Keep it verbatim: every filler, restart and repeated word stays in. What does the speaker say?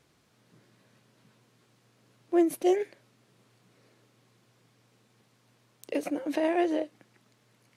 Winston? It's not fair, is it?